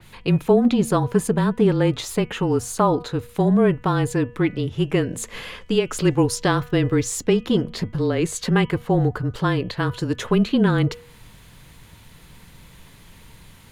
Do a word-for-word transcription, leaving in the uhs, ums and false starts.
informed his office about the alleged sexual assault of former advisor Brittany Higgins. The ex-Liberal staff member is speaking to police to make a formal complaint after the twenty-ninth